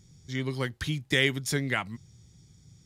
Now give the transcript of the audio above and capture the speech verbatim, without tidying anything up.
You look like Pete Davidson got